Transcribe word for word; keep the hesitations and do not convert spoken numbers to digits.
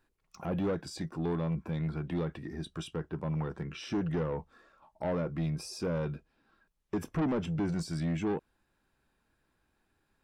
I do like to seek the Lord on things. I do like to get his perspective on where things should go. All that being said, it's pretty much business as usual.